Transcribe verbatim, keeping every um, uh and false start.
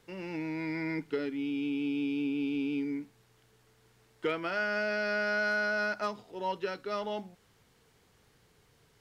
كريم كما أخرجك رب